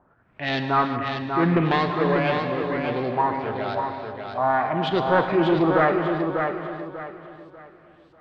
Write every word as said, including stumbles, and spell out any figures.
And I'm um, in the monster land with a little monster guy. Uh, I'm just going to talk to you a little bit about